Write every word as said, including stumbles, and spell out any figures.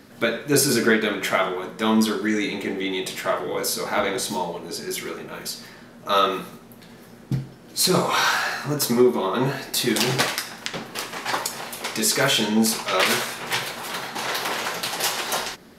But this is a great dome to travel with. Domes are really inconvenient to travel with, so having a small one is, is really nice. Um, so let's move on to discussions of